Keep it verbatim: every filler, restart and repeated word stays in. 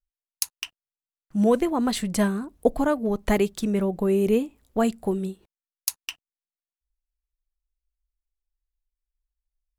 Mũthĩ wa Mashujaa ũkoragwo tarĩki mĩrongo ĩrĩ wa ikũmi.